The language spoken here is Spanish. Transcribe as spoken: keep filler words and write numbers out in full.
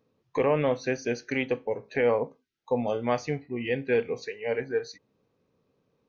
Cronos es descrito por Teal'c como el más influyente de los Señores del Silencio.